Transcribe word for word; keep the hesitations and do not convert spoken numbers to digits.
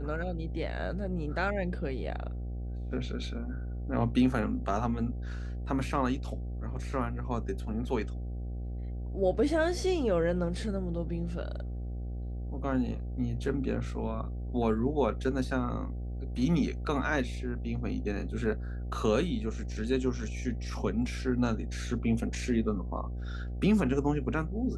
能让你点，那你当然可以啊。是是是，然后兵反正把他们他们上了一桶，然后吃完之后得重新做一桶。我不相信有人能吃那么多冰粉。我告诉你，你真别说，我如果真的像比你更爱吃冰粉一点点，就是可以就是直接就是去纯吃那里吃冰粉吃一顿的话，冰粉这个东西不占肚子。